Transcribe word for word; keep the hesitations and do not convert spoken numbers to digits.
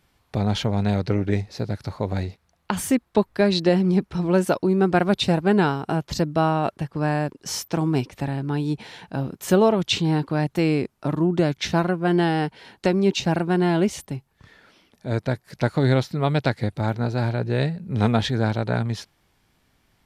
panašované odrůdy se takto chovají. Asi pokaždé mě, Pavle, zaujme barva červená. A třeba takové stromy, které mají celoročně takové ty rudé, červené, temně červené listy. Tak takových rostlin máme také pár na zahradě, na našich zahradách. My